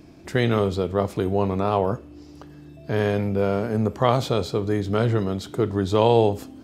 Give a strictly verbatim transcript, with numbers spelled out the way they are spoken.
Trino is at roughly one an hour, and uh, in the process of these measurements could resolve